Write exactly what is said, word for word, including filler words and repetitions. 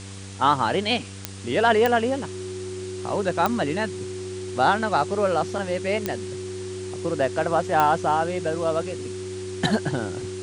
ආ හරිනේ. ලියලා ලියලා ලියලා. කවුද කම්මැලි නැද්ද? බලන්නකො අකුරු වල ලස්සන මේ පේන්නේ නැද්ද? අකුරු දැක්කට පස්සේ ආසාවේ බැලුවා වගේ.